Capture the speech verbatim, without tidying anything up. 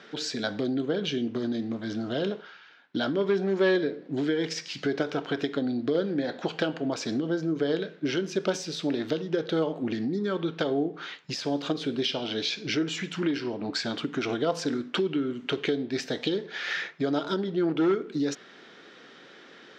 C'est la bonne nouvelle, j'ai une bonne et une mauvaise nouvelle. La mauvaise nouvelle, vous verrez que ce qui peut être interprété comme une bonne, mais à court terme, pour moi, c'est une mauvaise nouvelle. Je ne sais pas si ce sont les validateurs ou les mineurs de Tao, ils sont en train de se décharger. Je le suis tous les jours, donc c'est un truc que je regarde, c'est le taux de tokens déstackés. Il y en a un virgule deux million. Il y a